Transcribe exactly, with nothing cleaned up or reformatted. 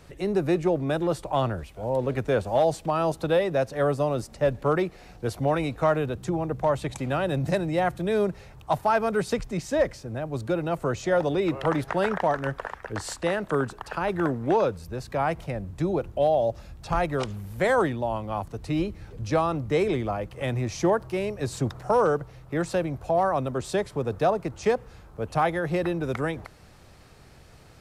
Individual medalist honors. Oh, look at this. All smiles today. That's Arizona's Ted Purdy. This morning he carded a two under par sixty-nine, and then in the afternoon a five under sixty-six, and that was good enough for a share of the lead. Purdy's playing partner is Stanford's Tiger Woods. This guy can do it all. Tiger very long off the tee, John Daly-like, and his short game is superb. Here saving par on number six with a delicate chip, but Tiger hit into the drink.